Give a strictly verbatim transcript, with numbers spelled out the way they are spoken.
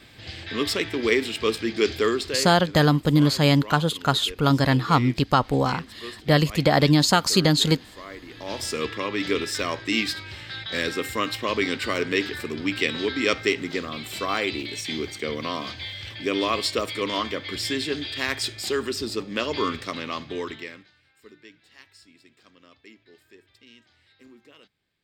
Besar dalam penyelesaian kasus-kasus pelanggaran H A M di Papua. Dalih tidak adanya saksi dan sulit as the front's probably going to try to make it for the weekend. We'll be updating again on Friday to see what's going on. We got a lot of stuff going on. Got Precision Tax Services of Melbourne coming on board again for the big tax season coming up April fifteenth. And we've got a